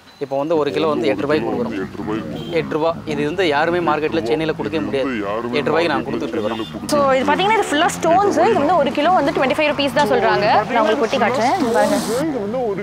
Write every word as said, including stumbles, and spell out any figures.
இப்போ வந்து ஒரு கிலோ வந்து எட்டு ரூபாய்க்கு கொடுக்குறோம். எட்டு ரூபா இது வந்து யாருமே மார்க்கெட்டில் சென்னையில் கொடுக்க முடியாது. எட்டு ரூபாய்க்கு நாங்கள் கொடுத்துட்ருக்கோம். ஸோ இது பார்த்தீங்கன்னா இது ஃபுல்லாக ஸ்டோன்ஸு. இது வந்து ஒரு கிலோ வந்து டுவெண்ட்டி ஃபைவ் ருபீஸ் தான் சொல்கிறாங்க. நான் உங்களுக்கு கொட்டி காட்டுறேன் பாருங்க.